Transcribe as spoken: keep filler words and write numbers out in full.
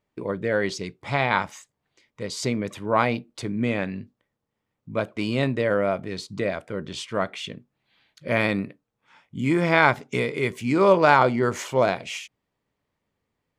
or there is a path that seemeth right to men, but the end thereof is death or destruction. And you have, if you allow your flesh